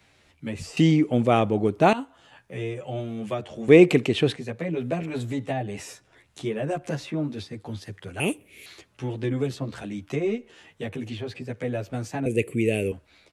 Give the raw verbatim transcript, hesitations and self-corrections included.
Mais si on va à Bogota, eh, on va trouver quelque chose qui s'appelle los barrios vitales, qui est l'adaptation de ces concepts-là pour de nouvelles centralités. Il y a quelque chose qui s'appelle las manzanas de cuidado,